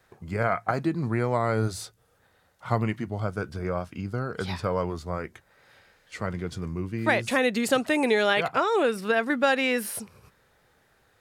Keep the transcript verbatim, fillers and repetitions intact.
Yeah, I didn't realize how many people had that day off either yeah. until I was like trying to go to the movies. Right, trying to do something and you're like, yeah. oh, is everybody's